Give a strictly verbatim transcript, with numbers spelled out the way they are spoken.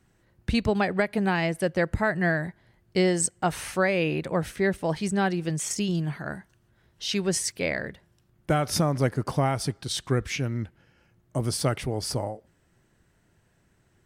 people might recognize that their partner is afraid or fearful. He's not even seeing her. She was scared. That sounds like a classic description of a sexual assault.